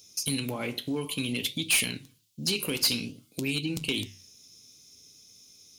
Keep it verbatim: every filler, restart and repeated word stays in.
in white working in a kitchen, decorating wedding cake.